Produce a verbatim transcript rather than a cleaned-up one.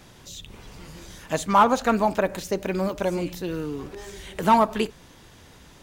As malvas, quando vão para crescer para, para muito, dão aplico.